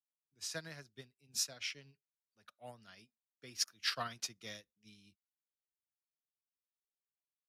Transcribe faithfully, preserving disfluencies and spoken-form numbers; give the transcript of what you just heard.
the Senate has been in session like all night, basically trying to get the